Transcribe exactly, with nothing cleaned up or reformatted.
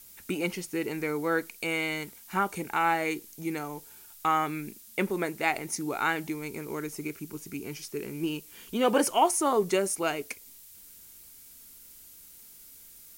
be interested in their work, and how can I, you know, um, implement that into what I'm doing in order to get people to be interested in me, you know. But it's also just like,